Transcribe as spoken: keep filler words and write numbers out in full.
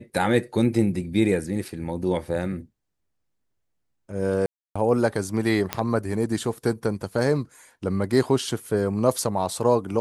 عملت كونتنت كبير يا زميلي في الموضوع، فاهم؟ أه هقول لك يا زميلي محمد هنيدي، شفت انت انت فاهم لما جه يخش في منافسه مع سراج اللي هو